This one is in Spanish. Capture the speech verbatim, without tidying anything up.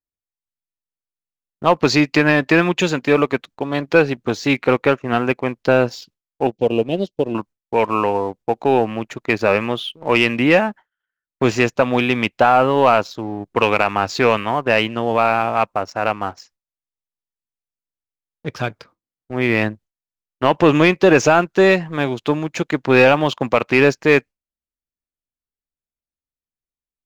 No, pues sí, tiene, tiene mucho sentido lo que tú comentas y pues sí, creo que al final de cuentas, o por lo menos por lo, por lo poco o mucho que sabemos hoy en día, pues sí está muy limitado a su programación, ¿no? De ahí no va a pasar a más. Exacto. Muy bien. No, pues muy interesante. Me gustó mucho que pudiéramos compartir este